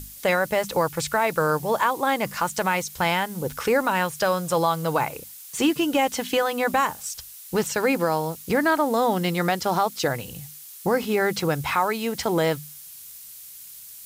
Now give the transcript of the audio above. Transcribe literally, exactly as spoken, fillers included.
Therapist or prescriber will outline a customized plan with clear milestones along the way, so you can get to feeling your best. With Cerebral, you're not alone in your mental health journey. We're here to empower you to live